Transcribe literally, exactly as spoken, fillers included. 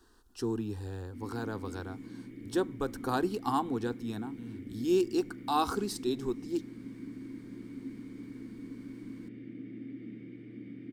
चोरी है वगैरह वगैरह, जब बदकारी आम हो जाती है ना, ये एक आखिरी स्टेज होती है